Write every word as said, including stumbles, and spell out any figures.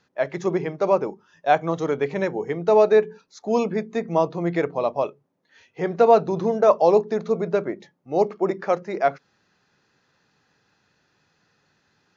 একই ছবি হেমতাবাদেও এক নজরে দেখে নেব হেমতাবাদের স্কুল ভিত্তিক মাধ্যমিকের ফলাফল। হেমতাবাদ দুধুন্ডা অলোক তীর্থ বিদ্যাপীঠ মোট পরীক্ষার্থী এক